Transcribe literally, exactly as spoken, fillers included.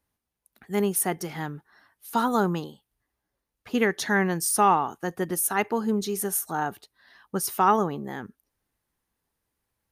Then he said to him, "Follow me." Peter turned and saw that the disciple whom Jesus loved was following them.